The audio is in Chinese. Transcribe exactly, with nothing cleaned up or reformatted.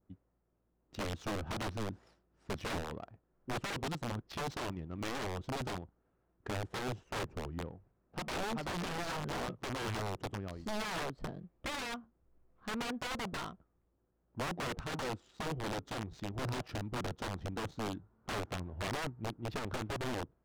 结束了，他就是死去活来。我说的不是什么青少年的，没有，是那种可能三十岁左右。他本来他就是那个对对对，最重要一点。是药城，对啊，还蛮多的吧。如果他的生活的重心或他全部的重心都是对方的话，那你你想想看，对方有